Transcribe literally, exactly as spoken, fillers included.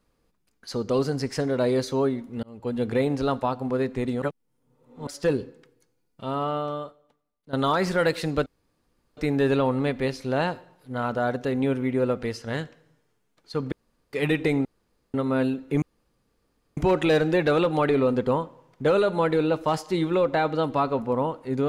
So thousand six hundred ISO கொஞ்சம் கிரெயின்ஸ்லாம் பார்க்கும்போதே தெரியும். ஸ்டில் நான் நாய்ஸ் ரிடக்ஷன் பற்றி இந்த இதில் ஒன்றுமே பேசலை, நான் அதை அடுத்த இன்னொரு வீடியோவில் பேசுகிறேன். ஸோ எடிட்டிங் நம்ம இம்போர்ட்லேருந்து டெவலப் மாடியூல் வந்துட்டோம். டெவலப் மாடியூலில் ஃபஸ்ட்டு இவ்வளோ டேப் தான் பார்க்க போகிறோம். இது